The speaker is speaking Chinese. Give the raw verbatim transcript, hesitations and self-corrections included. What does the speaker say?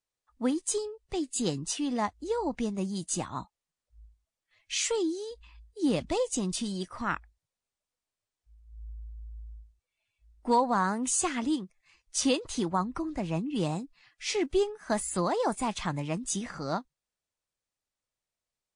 围巾被剪去了右边的一角，睡衣也被剪去一块儿。国王下令，全体王宫的人员、士兵和所有在场的人集合。